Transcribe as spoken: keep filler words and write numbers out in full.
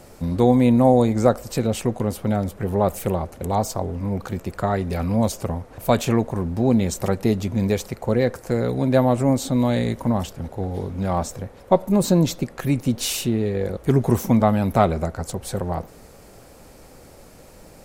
În două mii nouă exact aceleași lucruri îmi spuneam despre Vlad Filat. Lasă-l, nu-l critica, ideea noastră, face lucruri bune, strategic, gândește corect. Unde am ajuns noi cunoaștem cu dumneavoastră. Fapt, nu sunt niște critici pe lucruri fundamentale, dacă ați observat.